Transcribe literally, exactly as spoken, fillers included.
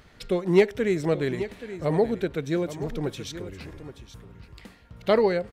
что некоторые из моделей некоторые из могут моделей это делать в автоматическом режиме. Второе.